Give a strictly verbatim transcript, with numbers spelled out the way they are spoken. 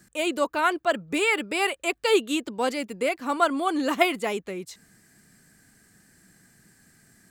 एहि दोकान पर बेर बेर एकहि गीत बजैत देखि हमर मन लहरि जाइत अछि।